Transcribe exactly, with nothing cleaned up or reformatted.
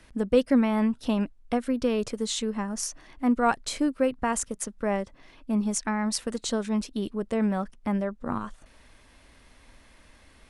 The baker man came every day to the shoe house, and brought two great baskets of bread in his arms for the children to eat with their milk and their broth.